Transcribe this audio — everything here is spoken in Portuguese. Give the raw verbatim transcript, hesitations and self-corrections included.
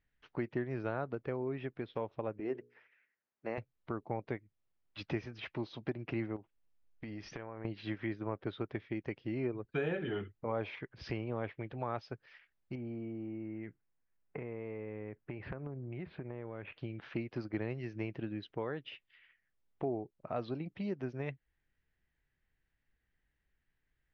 ficou eternizado. Até hoje o pessoal fala dele, né? Por conta de ter sido, tipo, super incrível e extremamente difícil de uma pessoa ter feito aquilo. Sério? Eu acho, sim, eu acho muito massa. E é, pensando nisso, né? Eu acho que em feitos grandes dentro do esporte, pô, as Olimpíadas, né?